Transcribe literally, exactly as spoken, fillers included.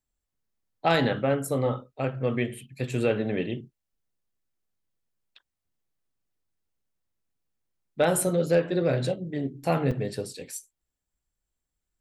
Aynen, ben sana aklıma bir tutup birkaç özelliğini vereyim. Ben sana özellikleri vereceğim. Bir tahmin etmeye çalışacaksın.